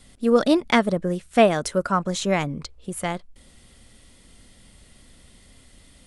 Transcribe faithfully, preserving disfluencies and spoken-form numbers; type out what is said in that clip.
You will inevitably fail to accomplish your end, he said.